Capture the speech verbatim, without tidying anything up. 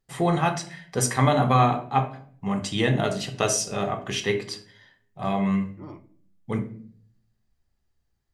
Mikrofon hat. Das kann man aber abmontieren. Also ich habe das äh, abgesteckt. Ähm, Ah, und